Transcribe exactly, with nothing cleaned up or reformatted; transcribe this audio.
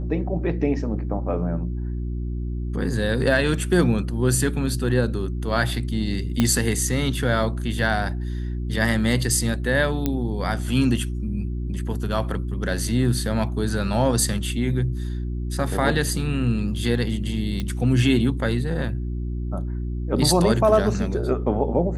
têm competência no que estão fazendo. Pois é, e aí eu te pergunto, você como historiador, tu acha que isso é recente ou é algo que já, já remete assim até o, a vinda de, de Portugal para o Brasil, se é uma coisa nova, se é antiga? Essa Eu falha vou, assim de, de, de como gerir o país é eu não vou nem histórico falar já do o sentido. negócio. eu- eu vou- Vamos